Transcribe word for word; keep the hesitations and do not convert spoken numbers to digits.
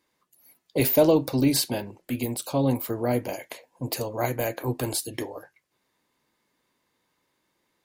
A fellow policeman begins calling for Ryback, until Ryback opens the door.